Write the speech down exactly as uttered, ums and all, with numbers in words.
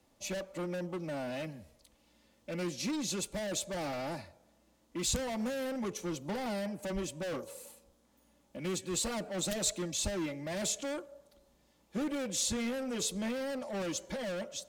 Chapter number nine. And as Jesus passed by, he saw a man which was blind from his birth. And his disciples asked him, saying, Master, who did sin, this man or his parents,